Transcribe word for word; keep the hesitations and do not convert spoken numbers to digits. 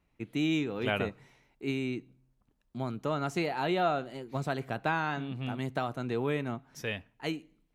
¿viste? Claro. Y un montón, no sé, había González Catán, uh-huh. también está bastante bueno. Sí. Hay